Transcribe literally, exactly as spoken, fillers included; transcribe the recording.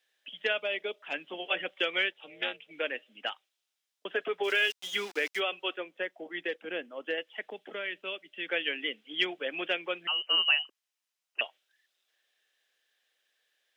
비자 발급 간소화 협정을 전면 중단했습니다. 호세프 보렐 이유 외교안보 정책 고위 대표는 어제 체코 프라하에서 이틀간 열린 이유 외무장관 회의에서